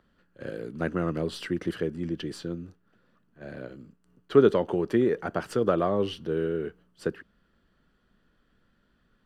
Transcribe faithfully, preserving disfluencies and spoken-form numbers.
euh, Nightmare on Elm Street, les Freddy, les Jason. Euh, toi, de ton côté, à partir de l'âge de sept huit